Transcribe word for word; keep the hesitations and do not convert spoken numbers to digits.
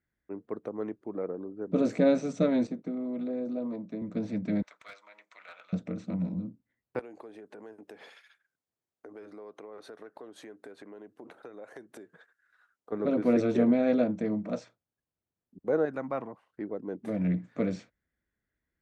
No importa manipular a los Pero es demás. que a veces también si tú lees la mente inconscientemente puedes manipular a las personas, ¿no? Pero inconscientemente, en vez lo otro va a ser reconsciente, así manipular a la gente con lo que Pero por usted eso yo quiera. me adelanté un paso. Bueno, ahí la embarro, igualmente. Bueno, y por eso.